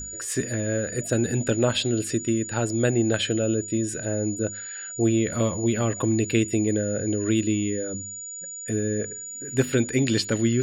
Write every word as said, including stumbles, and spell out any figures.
Uh, it's an international city. It has many nationalities, and uh, we uh, we are communicating in a in a really uh, uh, different English that we use.